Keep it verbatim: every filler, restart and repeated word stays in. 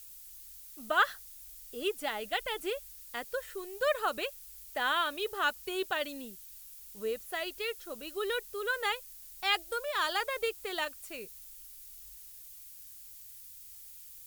বাহ! এই জায়গাটা যে এত সুন্দর হবে তা আমি ভাবতেই পারিনি। ওয়েবসাইটের ছবিগুলোর তুলনায় একদমই আলাদা দেখতে লাগছে!